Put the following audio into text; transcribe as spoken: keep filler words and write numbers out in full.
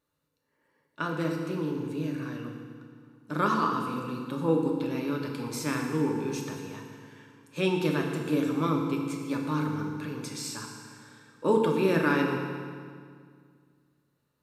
Albertinin vierailu. Raha-avioliitto houkuttelee joitakin Saint-Loun ystäviä. Henkevät Guermantit ja Parman prinsessa. Outo vierailu.